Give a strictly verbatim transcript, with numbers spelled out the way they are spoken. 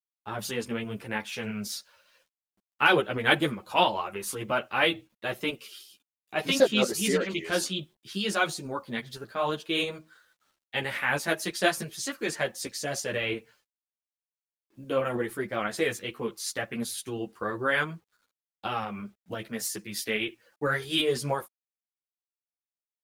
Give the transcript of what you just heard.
obviously has New England connections. I would, I mean, I'd give him a call, obviously, but I, I think, I think he he's, he's because he, he is obviously more connected to the college game and has had success, and specifically has had success at a, don't everybody freak out when I say this, a quote, stepping stool program, um, like Mississippi State, where he is more